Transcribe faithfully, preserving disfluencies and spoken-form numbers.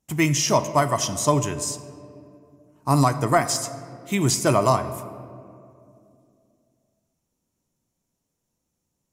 to being shot by Russian soldiers. Unlike the rest, he was still alive.